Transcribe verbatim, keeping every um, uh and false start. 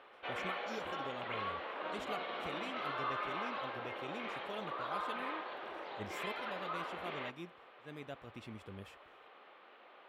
משמע היא הכי גדולה בעולם. יש לה כלים על גבי כלים על גבי כלים שכל המטרה שלהם זה לסרוק את הדאטאבייס שלך ולהגיד זה מידע פרטי שמשתמש.